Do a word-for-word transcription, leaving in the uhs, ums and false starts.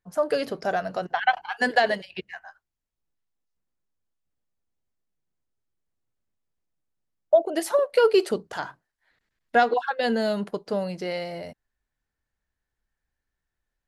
성격이 좋다라는 건 나랑 맞는다는 얘기잖아. 어, 근데 성격이 좋다라고 하면은 보통 이제